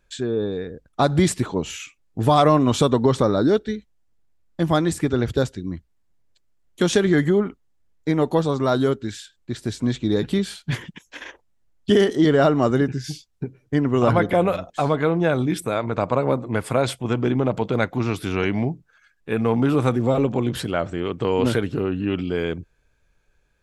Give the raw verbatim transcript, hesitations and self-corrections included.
ε, αντίστοιχος βαρώνος σαν τον Κώστα Λαλιώτη εμφανίστηκε τελευταία στιγμή. Και ο Σέργιο Γιούλ είναι ο Κώστας Λαλιώτης της χθεσινής Κυριακής και η Ρεάλ Μαδρίτης είναι πρωταθλήτρια. Άμα κάνω, άμα κάνω μια λίστα με τα πράγματα, με φράσεις που δεν περίμενα ποτέ να ακούσω στη ζωή μου, ε, νομίζω θα τη βάλω πολύ ψηλά αυτή, το ναι. Σέργιο Γιούλ. Ε,